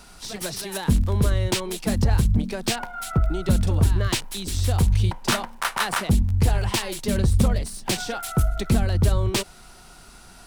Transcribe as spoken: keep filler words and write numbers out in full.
しばしばお前の味方味方二度とはない一生きっと汗から吐いてるストレス発症で体を